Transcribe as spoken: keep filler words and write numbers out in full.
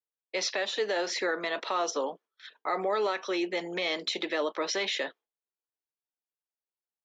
especially those who are menopausal, are more likely than men to develop rosacea.